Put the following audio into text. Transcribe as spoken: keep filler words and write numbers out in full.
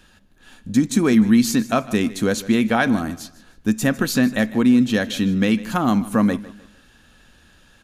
Due to a recent update to S B A guidelines, the ten percent equity injection may come from a